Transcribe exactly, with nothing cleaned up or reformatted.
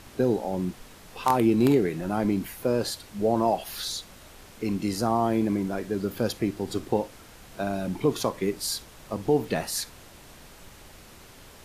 built on pioneering, and I mean first one-offs in design. I mean, like they're the first people to put um, plug sockets above desks.